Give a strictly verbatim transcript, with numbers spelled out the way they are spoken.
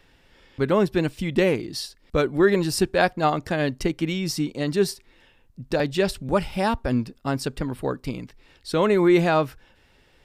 But it only been a few days. But we're going to just sit back now and kind of take it easy and just digest what happened on September fourteenth. So anyway, we have